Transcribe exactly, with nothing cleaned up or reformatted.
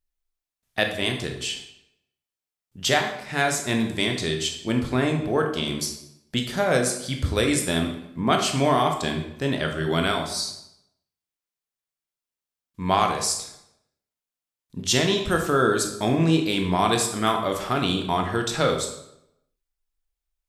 Advantage. Jack has an advantage when playing board games because he plays them much more often than everyone else. Modest. Jenny prefers only a modest amount of honey on her toast.